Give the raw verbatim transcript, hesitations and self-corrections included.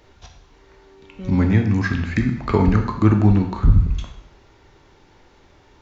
мне нужен фильм конек горбунок